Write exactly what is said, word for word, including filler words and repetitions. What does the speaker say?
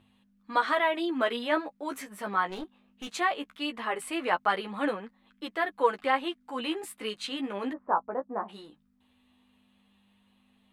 महाराणी मरियम उझ झमानी हिच्या इतकी धाडसी व्यापारी म्हणून इतर कोणत्याही कुलीन स्त्रीची नोंद सापडत नाही.